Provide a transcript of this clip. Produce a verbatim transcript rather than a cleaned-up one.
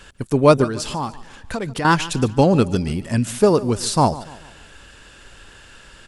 If the weather is hot, cut a gash to the bone of the meat and fill it with salt.